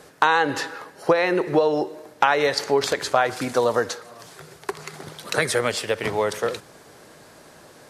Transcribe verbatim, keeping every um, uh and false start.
And when will I S four sixty-five be delivered? Thanks very much, Deputy Ward. For